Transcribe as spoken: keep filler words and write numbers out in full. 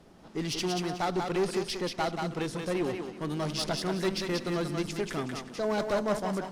eles tinham aumentado o preço etiquetado com o preço anterior. Quando nós destacamos a etiqueta, nós identificamos. Então é até uma forma